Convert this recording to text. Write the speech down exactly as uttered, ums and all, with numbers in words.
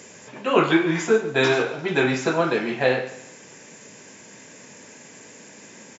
No, the recent the I mean the recent one that we had